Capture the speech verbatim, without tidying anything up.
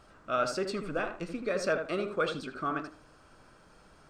Uh, stay tuned for that. If you guys have any questions or comments,